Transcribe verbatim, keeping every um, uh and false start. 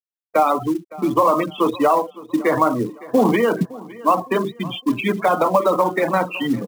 caso o isolamento social se permaneça. Por vezes, nós temos que discutir cada uma das alternativas.